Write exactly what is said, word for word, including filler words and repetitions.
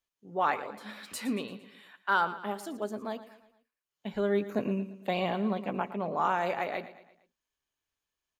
wild to me. Um, I also wasn't like a Hillary Clinton fan, like, I'm not gonna lie. I I